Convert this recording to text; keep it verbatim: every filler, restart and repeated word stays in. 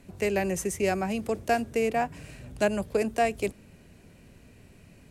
La necesidad más importante era darnos cuenta de que